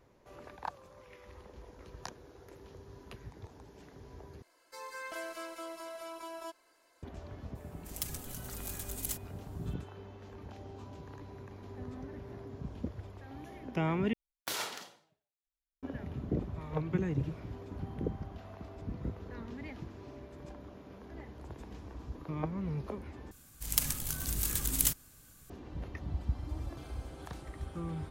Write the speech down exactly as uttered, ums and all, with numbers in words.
താമര അമ്പലായിരിക്കും. ആ നോക്കാം.